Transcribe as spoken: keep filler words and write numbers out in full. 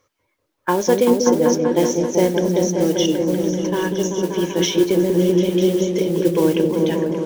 Außerdem sind das Pressezentrum des Deutschen Bundestages sowie verschiedene Mediendienste im Gebäude untergebracht.